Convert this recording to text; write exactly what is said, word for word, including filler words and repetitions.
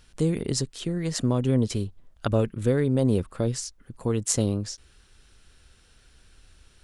There is a curious modernity about very many of Christ's recorded sayings.